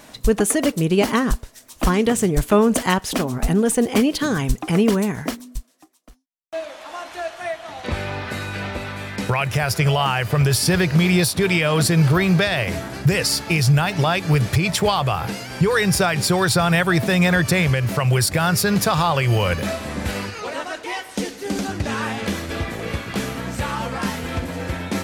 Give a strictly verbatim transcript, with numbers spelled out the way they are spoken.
with the Civic Media app. Find us in your phone's app store and listen anytime, anywhere. Broadcasting live from the Civic Media Studios in Green Bay, this is Nightlight with Pete Schwaba, your inside source on everything entertainment from Wisconsin to Hollywood.